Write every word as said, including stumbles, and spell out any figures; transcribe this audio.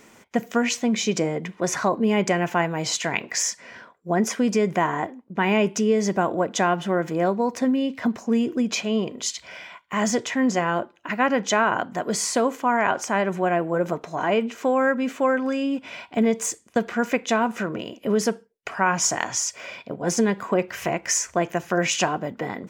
The first thing she did was help me identify my strengths. Once we did that, my ideas about what jobs were available to me completely changed. As it turns out, I got a job that was so far outside of what I would have applied for before Lee, and it's the perfect job for me. It was a process. It wasn't a quick fix like the first job had been.